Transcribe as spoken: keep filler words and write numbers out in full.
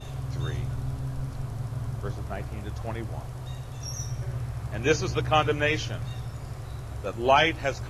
three, verses nineteen to twenty-one. And this is the condemnation, that light has